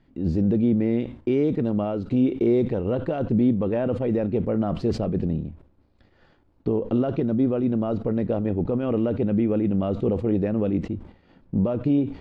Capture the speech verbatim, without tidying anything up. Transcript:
ज़िंदगी में एक नमाज की एक रकात भी बग़ैर रफ़ा यदैन के पढ़ना आपसे साबित नहीं है। तो अल्लाह के नबी वाली नमाज़ पढ़ने का हमें हुक्म है और अल्लाह के नबी वाली नमाज़ तो रफ़ा यदैन वाली थी। बाकी